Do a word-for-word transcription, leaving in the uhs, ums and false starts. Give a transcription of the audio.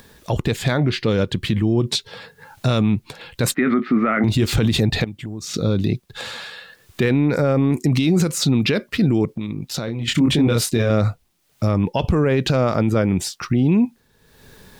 auch der ferngesteuerte Pilot, ähm, dass der sozusagen hier völlig enthemmt loslegt. Denn ähm, im Gegensatz zu einem Jetpiloten zeigen die Studien, dass der ähm, Operator an seinem Screen